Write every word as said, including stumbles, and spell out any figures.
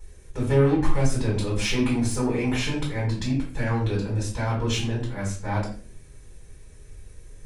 The very precedent of shaking so ancient and deep-founded an establishment as that